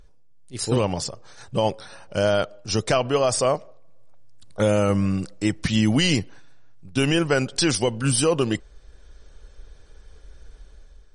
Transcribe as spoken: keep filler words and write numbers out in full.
Il faut. C'est vraiment ça. Donc, euh, je carbure à ça. Euh, et puis, oui, deux mille vingt, tu sais, je vois plusieurs de mes